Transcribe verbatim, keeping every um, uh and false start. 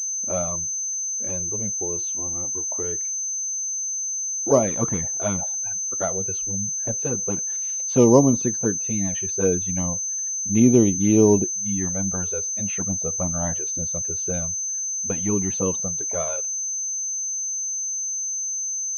Um, and let me pull this one up real quick. Right, okay. Uh, I forgot what this one had said, but so Romans six thirteen actually says, you know, neither yield ye your members as instruments of unrighteousness unto sin, but yield yourselves unto God.